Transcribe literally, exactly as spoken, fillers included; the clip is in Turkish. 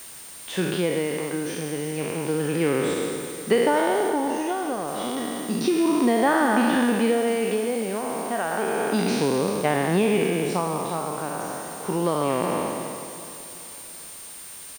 Türkiye'de görüşmelerin yapıldığını biliyoruz. Detayları konuşacağız ama iki grup neden bir türlü bir araya gelemiyor? Herhalde ilk soru. Yani niye bir ulusal mutabakat kurulamıyor?